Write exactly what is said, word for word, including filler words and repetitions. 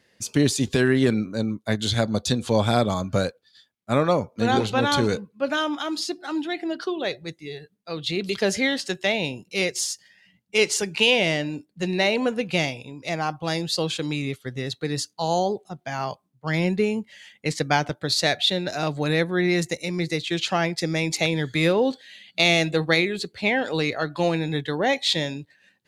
conspiracy theory, and and I just have my tinfoil hat on, but I don't know. Maybe there's more to it. But I'm I'm I'm drinking the Kool-Aid with you, O G, because here's the thing. It's it's again the name of the game, and I blame social media for this, but it's all about branding. It's about the perception of whatever it is, the image that you're trying to maintain or build. And the Raiders apparently are going in a direction